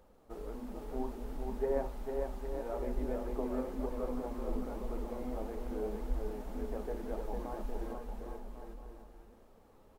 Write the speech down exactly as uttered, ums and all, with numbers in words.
d'air, d'air, d'air, avec des verres comme le avec certaines performances.